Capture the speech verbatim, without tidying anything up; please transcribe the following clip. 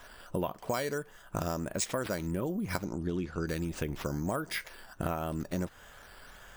a lot quieter. Um, as far as I know, we haven't really heard anything from March, um, and